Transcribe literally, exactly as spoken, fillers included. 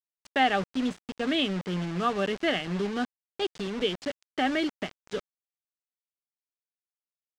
spera ottimisticamente in un nuovo referendum e chi invece teme il peggio.